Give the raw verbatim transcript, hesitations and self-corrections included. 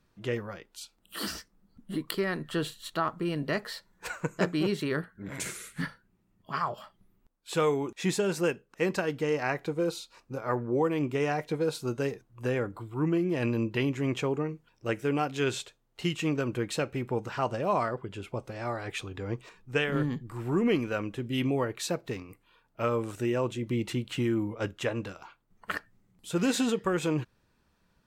gay rights. You can't just stop being dicks? That'd be easier. Wow. So she says that anti-gay activists are warning gay activists that they, they are grooming and endangering children. Like, they're not just teaching them to accept people how they are, which is what they are actually doing. They're mm. grooming them to be more accepting of the L G B T Q agenda. So this is a person